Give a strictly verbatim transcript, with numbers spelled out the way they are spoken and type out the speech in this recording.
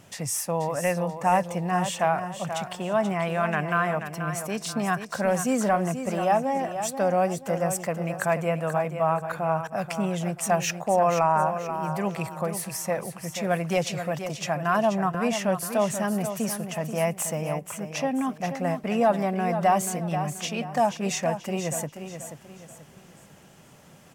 su rezultati naša očekivanja i ona najoptimističnija. Kroz izravne prijave, što roditelja, skrbnika, djedova i baka, knjižnica, škola i drugih koji su se uključivali, dječjih vrtića naravno, više od sto osamnaest tisuća djece je uključeno. Dakle, prijavljeno je da se njima čita više od trideset